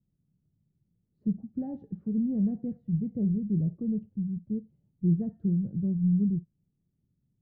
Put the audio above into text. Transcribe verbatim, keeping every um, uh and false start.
Ce couplage fournit un aperçu détaillé de la connectivité des atomes dans une molécule.